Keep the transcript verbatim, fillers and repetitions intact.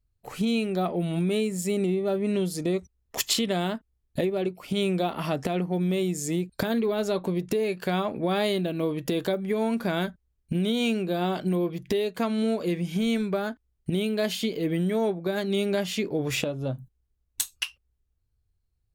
kuhinga omu maizi nibiba binuzire kukira ahi barikuhinga ahatariho maizi, kandi waaza kubiteeka wayenda nobiteeka byonka ninga nobiteekamu ebihimba ningashi ebinyobwa ningashi obushaza.